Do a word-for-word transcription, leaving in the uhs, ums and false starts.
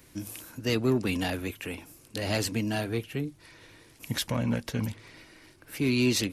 There will be no victory. There has been no victory. Explain that to me. A few years ago,